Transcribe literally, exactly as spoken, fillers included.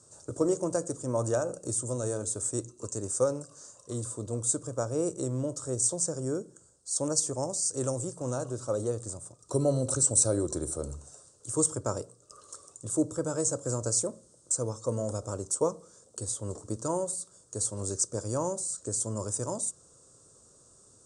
Le premier contact est primordial, et souvent d'ailleurs il se fait au téléphone, et il faut donc se préparer et montrer son sérieux, son assurance et l'envie qu'on a de travailler avec les enfants. Comment montrer son sérieux au téléphone? Il faut se préparer. Il faut préparer sa présentation, savoir comment on va parler de soi, quelles sont nos compétences, quelles sont nos expériences, quelles sont nos références.